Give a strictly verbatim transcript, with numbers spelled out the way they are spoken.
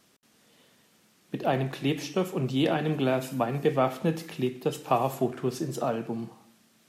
Mit einem Klebstoff und je einem Glas Wein bewaffnet, klebt das Paar Fotos ins Album.